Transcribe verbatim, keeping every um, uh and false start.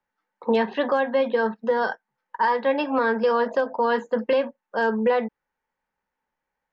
Jeffrey Goldberg of the Atlantic Monthly also calls the play a blood